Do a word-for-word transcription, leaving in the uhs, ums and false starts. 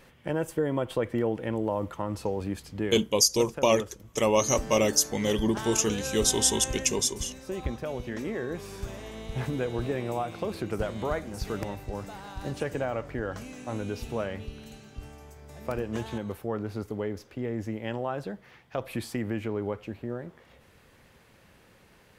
And that's very much like the old analog consoles used to do. El pastor Park trabaja para exponer grupos religiosos sospechosos. So you can tell with your ears that we're getting a lot closer to that brightness we're going for. And check it out up here on the display. If I didn't mention it before, this is the Waves P A Z Analyzer. Helps you see visually what you're hearing.